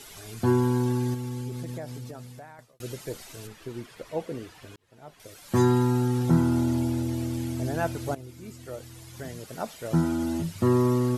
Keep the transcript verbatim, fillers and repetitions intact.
The pick has to jump back over the fifth string to reach the opening string with an upstroke. And then after playing the E string with an upstroke,